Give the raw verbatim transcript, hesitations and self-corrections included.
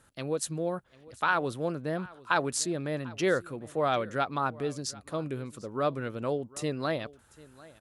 And what's more, if I was one of them, I would see a man in Jericho before I would drop my business and come to him for the rubbing of an old tin lamp.